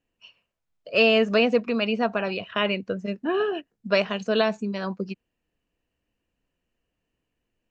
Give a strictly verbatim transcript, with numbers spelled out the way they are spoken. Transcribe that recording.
Es, voy a ser primeriza para viajar, entonces ¡ah! Viajar sola sí me da un poquito.